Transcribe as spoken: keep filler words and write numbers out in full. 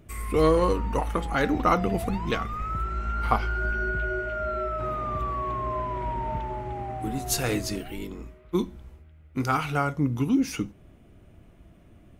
äh, doch das eine oder andere von ihm lernen. Ha. Polizeisirenen. Uh, nachladen, Grüße.